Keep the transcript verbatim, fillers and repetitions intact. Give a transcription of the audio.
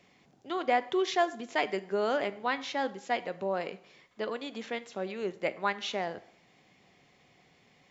No, there are two shells beside the girl and one shell beside the boy. The only difference for you is that one shell.